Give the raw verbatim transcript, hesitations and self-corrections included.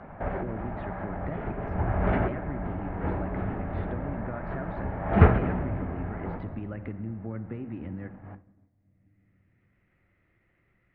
For weeks or for decades, every believer is like a living stone in God's house, and every believer is to be like a newborn baby in their